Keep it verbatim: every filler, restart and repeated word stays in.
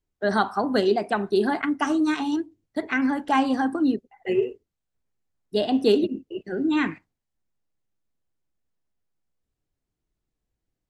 Rồi hợp khẩu vị là chồng chị hơi ăn cay nha em, thích ăn hơi cay, hơi có nhiều gia vị. Vậy em chỉ giùm chị thử nha.